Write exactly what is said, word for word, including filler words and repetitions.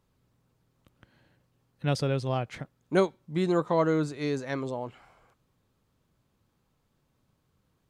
And also, there's a lot of... Tra- nope. Beating the Ricardos is Amazon.